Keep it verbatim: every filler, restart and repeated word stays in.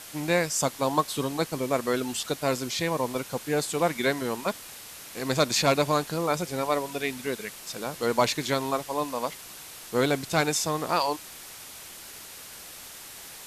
de saklanmak zorunda kalıyorlar. Böyle muska tarzı bir şey var. Onları kapıya asıyorlar, giremiyor onlar. E, mesela dışarıda falan kalırlarsa canavar bunları indiriyor direkt mesela. Böyle başka canlılar falan da var. Böyle bir tanesi sana... Ha, on,